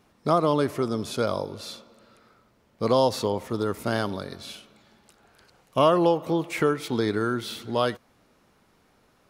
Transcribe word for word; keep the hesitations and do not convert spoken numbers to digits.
not only for themselves, but also for their families. Our local church leaders, like